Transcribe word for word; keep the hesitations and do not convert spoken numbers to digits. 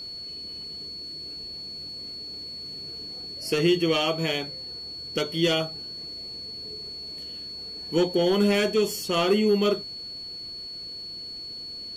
सही जवाब है तकिया। वो कौन है जो सारी उम्र